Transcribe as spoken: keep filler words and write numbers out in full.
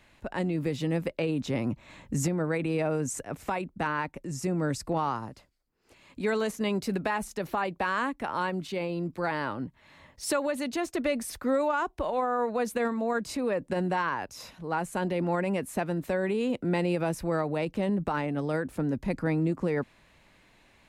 A new vision of aging. Zoomer Radio's Fight Back Zoomer Squad. You're listening to the best of Fight Back. I'm Jane Brown. So was it just a big screw up, or was there more to it than that? Last Sunday morning at seven thirty, many of us were awakened by an alert from the Pickering Nuclear